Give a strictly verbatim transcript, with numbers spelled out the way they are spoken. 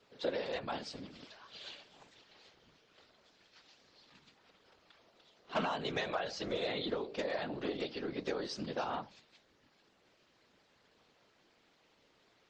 일 절의 말씀입니다. 하나님의 말씀이 이렇게 우리에게 기록이 되어 있습니다.